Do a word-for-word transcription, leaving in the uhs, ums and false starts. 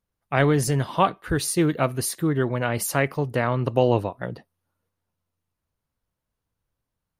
I was in hot pursuit of the scooter when I cycled down the boulevard.